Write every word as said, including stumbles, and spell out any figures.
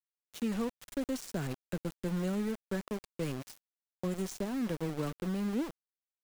She hoped for the sight of a familiar freckled face or the sound of a welcoming whoop.